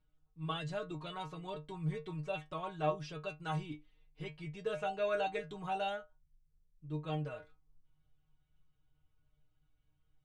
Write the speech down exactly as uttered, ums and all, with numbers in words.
माझ्या दुकानासमोर तुम्ही तुमचा स्टॉल लावू शकत नाही हे कितीदा सांगावं लागेल तुम्हाला? दुकानदार